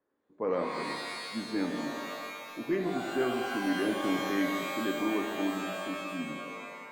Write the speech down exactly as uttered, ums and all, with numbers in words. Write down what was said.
Parábola, dizendo: o reino dos céus é semelhante a um rei que celebrou as bodas de seu filho.